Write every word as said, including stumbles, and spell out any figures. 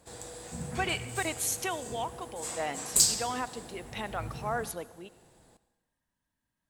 But it, but it's still walkable then, so you don't have to depend on cars like we